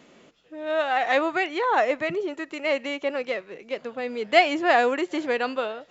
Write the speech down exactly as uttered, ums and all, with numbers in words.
I I will van~ ya it vanish into thin air they cannot get get to find me that is why I always change my number